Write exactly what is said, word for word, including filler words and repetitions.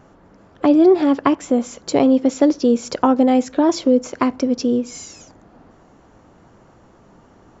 I didn't have access to any facilities to organize grassroots activities.